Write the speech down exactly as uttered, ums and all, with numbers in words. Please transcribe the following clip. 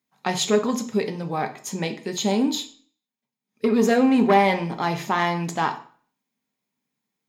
I struggled to put in the work to make the change. It was only when I found that